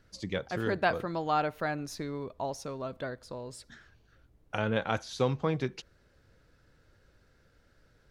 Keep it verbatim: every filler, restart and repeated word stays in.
to get through. I've heard that but... from a lot of friends who also love Dark Souls. And at some point it